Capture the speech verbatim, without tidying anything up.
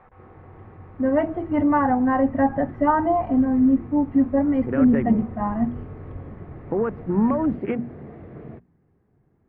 Dovette firmare una ritrattazione e non gli fu più permesso di predicare. What's most in